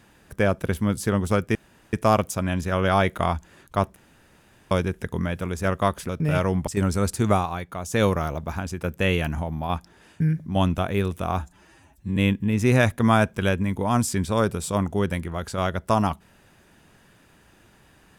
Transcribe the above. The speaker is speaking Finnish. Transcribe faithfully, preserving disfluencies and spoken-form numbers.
teatterissa, mutta silloin kun soitti Tartsanen, niin siellä oli aikaa katsoa, soititte, kun meitä oli siellä kaksilotta niin. ja rumpa. Siinä oli sellaista hyvää aikaa seurailla vähän sitä teidän hommaa mm. monta iltaa. Niin, niin siihen ehkä mä ajattelen, että niin kuin Anssin soitos on kuitenkin, vaikka se on aika tanak,